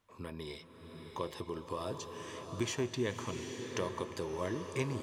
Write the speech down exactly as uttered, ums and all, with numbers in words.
ওনা নিয়ে কথা বলবো আজ। বিষয়টি এখন talk of the world. Any